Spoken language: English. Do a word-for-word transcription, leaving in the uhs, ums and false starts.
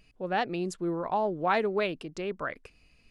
Well, that means we were all wide awake at daybreak.